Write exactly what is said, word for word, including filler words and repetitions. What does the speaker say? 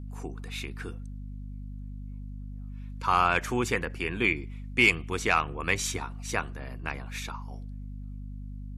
苦的时刻。它出现的频率并不像我们想象的那样少。